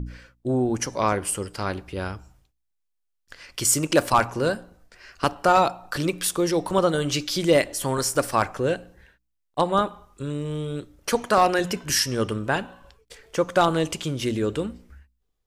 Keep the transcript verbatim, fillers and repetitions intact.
Uuu çok ağır bir soru Talip ya. Kesinlikle farklı. Hatta klinik psikoloji okumadan öncekiyle sonrası da farklı. Ama hmm, çok daha analitik düşünüyordum ben. Çok daha analitik inceliyordum.